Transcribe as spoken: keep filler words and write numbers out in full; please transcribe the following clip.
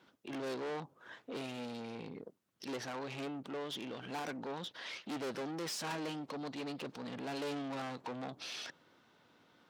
y luego eh, les hago ejemplos y los largos y de dónde salen, cómo tienen que poner la lengua, cómo